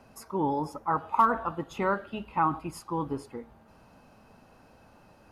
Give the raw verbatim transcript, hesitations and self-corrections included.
Schools are part of the Cherokee County School District.